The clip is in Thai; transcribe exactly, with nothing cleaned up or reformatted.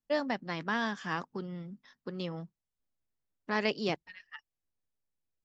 เรื่องแบบไหนบ้างอะคะคุณคุณนิวรายละเอียด